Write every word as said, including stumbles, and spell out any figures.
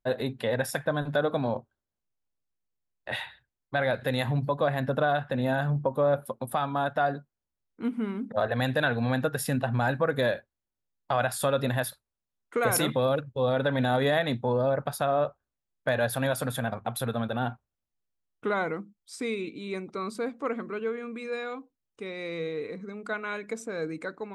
eh, y que era exactamente algo como, verga, tenías un poco de gente atrás, tenías un poco de f- fama, tal, Ujú. probablemente en algún momento te sientas mal porque ahora solo tienes eso. Que sí, Claro, pudo haber, pudo haber terminado bien y pudo haber pasado, pero eso no iba a solucionar absolutamente nada. claro. Sí, y entonces, por ejemplo, yo vi un video que es de un canal que se dedica como